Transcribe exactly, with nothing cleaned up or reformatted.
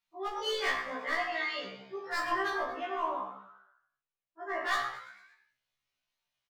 เพราะว่าพี่อ่ะกดได้ไงลูกค้าเขาไม่มาส่งพี่หรอกเข้าใจปะ